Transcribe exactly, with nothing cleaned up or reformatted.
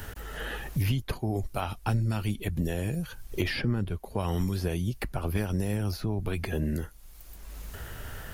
Vitraux par Anne-Marie Ebner et chemin de croix en mosaïque par Werner Zurbriggen.